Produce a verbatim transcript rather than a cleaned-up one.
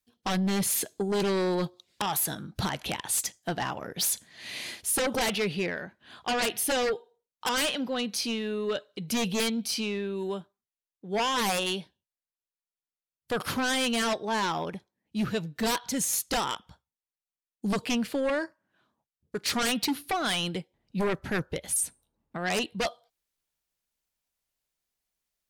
on this little awesome podcast of ours. So glad you're here. All right, so I am going to dig into why, for crying out loud, you have got to stop looking for or trying to find your purpose. All right, but